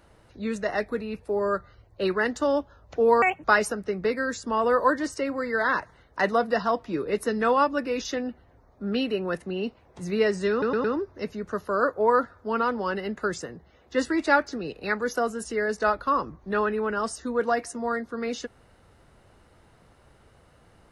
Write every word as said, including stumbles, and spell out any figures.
use the equity for a rental or buy something bigger, smaller, or just stay where you're at. I'd love to help you. It's a no obligation meeting with me. It's via Zoom if you prefer, or one-on-one in person. Just reach out to me, amber sells the sierras dot com. Know anyone else who would like some more information?